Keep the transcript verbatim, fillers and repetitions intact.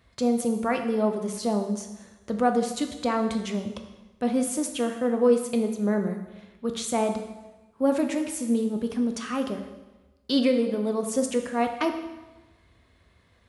Dancing brightly over the stones, the brother stooped down to drink, but his sister heard a voice in its murmur, which said, "Whoever drinks of me will become a tiger." Eagerly the little sister cried, I